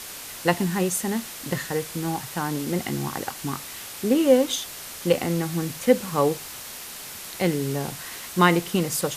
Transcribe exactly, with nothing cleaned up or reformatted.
لكن هاي السنة دخلت نوع ثاني من أنواع الأقمار. ليش؟ لأنه انتبهوا المالكين السوشيال